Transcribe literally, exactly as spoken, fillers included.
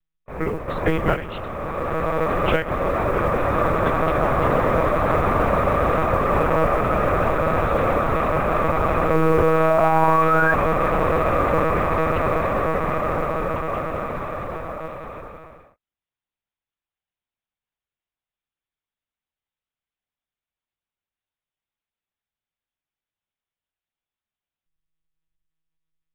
Speed managed. Check.